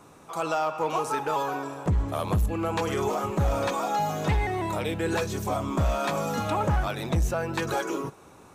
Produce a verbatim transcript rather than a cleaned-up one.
Kala po muzidon amafuna moyo wanga kalidela chifamba alindisanje kadu